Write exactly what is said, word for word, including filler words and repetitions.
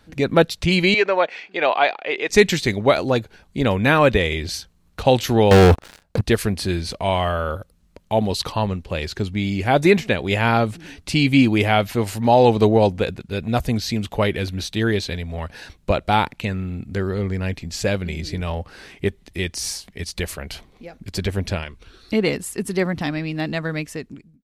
get much T V in the way. You know, I it's interesting. What, like, you know, nowadays, cultural differences are almost commonplace because we have the internet, we have T V, we have from all over the world that, that nothing seems quite as mysterious anymore. But back in the early nineteen seventies, you know, it it's it's different. Yep. It's a different time. It is. It's a different time. I mean, that never makes it